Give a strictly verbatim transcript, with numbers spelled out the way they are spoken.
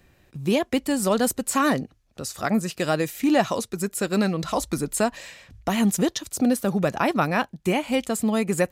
Wer bitte soll das bezahlen? Das fragen sich gerade viele Hausbesitzerinnen und Hausbesitzer. Bayerns Wirtschaftsminister Hubert Aiwanger, der hält das neue Gesetz